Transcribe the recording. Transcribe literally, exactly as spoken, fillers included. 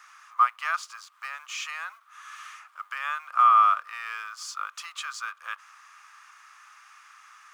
My guest is Ben Shin. Ben uh, is uh, teaches at, at